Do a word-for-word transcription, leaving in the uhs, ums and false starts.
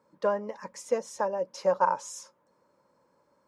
donne accès à la terrasse.